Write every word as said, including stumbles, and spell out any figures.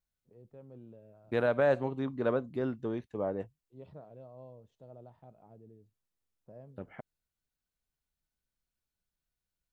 إيه، تعمل آه، جرابات، ممكن تجيب جرابات جلد ويكتب عليها. يحرق عليها، اه اشتغل عليها حرق عادي ليه. فاهم. طب